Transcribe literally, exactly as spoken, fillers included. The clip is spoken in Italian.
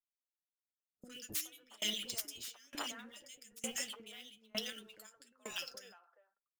Condizioni ambientali gestisce anche la biblioteca aziendale Pirelli di Villa Numicano che collabora.